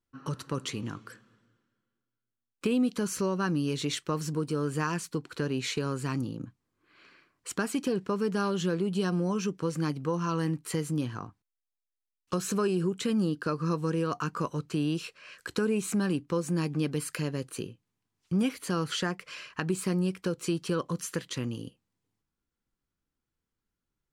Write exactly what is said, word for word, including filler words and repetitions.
odpočinok. Týmito slovami Ježiš povzbudil zástup, ktorý šiel za ním. Spasiteľ povedal, že ľudia môžu poznať Boha len cez neho. O svojich učeníkoch hovoril ako o tých, ktorí smeli poznať nebeské veci. Nechcel však, aby sa niekto cítil odstrčený.